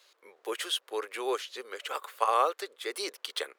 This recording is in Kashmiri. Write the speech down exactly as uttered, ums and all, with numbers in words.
بہٕ چھس پرجوش ز مےٚ چھ اکھ فعال تہٕ جدید کچن۔